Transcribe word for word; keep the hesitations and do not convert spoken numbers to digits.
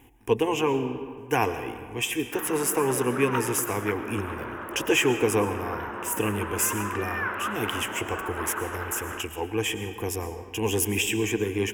podążał dalej. Właściwie to, co zostało zrobione, zostawiał innym. Czy to się ukazało na stronie bez singla, czy na jakiejś przypadkowej składance, czy w ogóle się nie ukazało, czy może zmieściło się do jakiegoś